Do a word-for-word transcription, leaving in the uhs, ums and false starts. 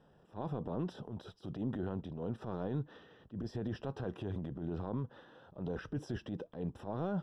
Pfarrverband, und zu dem gehören die neun Pfarreien, die bisher die Stadtteilkirchen gebildet haben. An der Spitze steht ein Pfarrer,